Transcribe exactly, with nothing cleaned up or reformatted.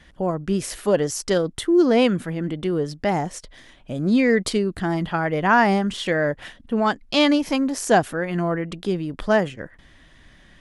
Poor beast's foot is still too lame for him to do his best, and you're too kind-hearted, I am sure, to want anything to suffer in order to give you pleasure.